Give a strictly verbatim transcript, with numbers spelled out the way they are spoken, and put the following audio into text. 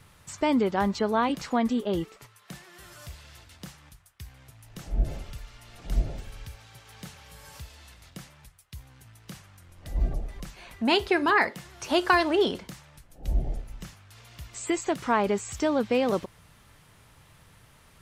Suspended on July twenty-eighth. Make your mark. Take our lead. CISA Pride is still available.